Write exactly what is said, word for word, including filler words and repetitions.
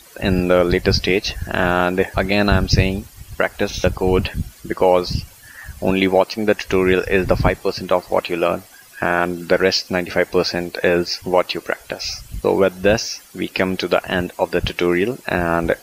in the later stage. And again, I'm saying practice the code, because only watching the tutorial is the five percent of what you learn, and the rest ninety-five percent is what you practice. So with this, we come to the end of the tutorial, and